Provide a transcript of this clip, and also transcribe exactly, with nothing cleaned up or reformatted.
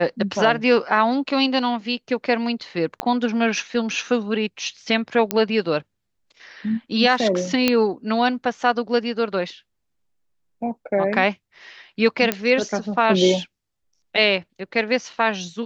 Apesar Então, de eu, há um que eu ainda não vi que eu quero muito ver, porque um dos meus filmes favoritos de sempre é o Gladiador. hum, E acho que sério? saiu no ano passado o Gladiador dois, Ok. ok? E eu quero ver Por se acaso não faz. sabia. É, eu quero ver se faz jus